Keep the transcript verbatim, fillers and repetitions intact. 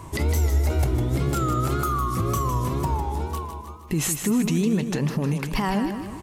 Bist du die mit den Honigperlen?